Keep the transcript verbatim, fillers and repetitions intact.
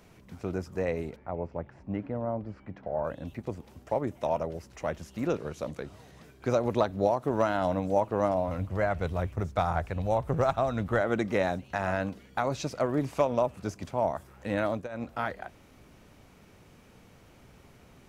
Until this day, I was like sneaking around this guitar, and people probably thought I was trying to steal it or something. Because I would like walk around and walk around and grab it, like put it back and walk around and grab it again. And I was just, I really fell in love with this guitar. You know, and then I,